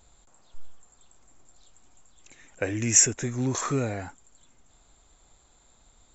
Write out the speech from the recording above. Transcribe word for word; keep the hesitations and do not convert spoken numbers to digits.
алиса ты глухая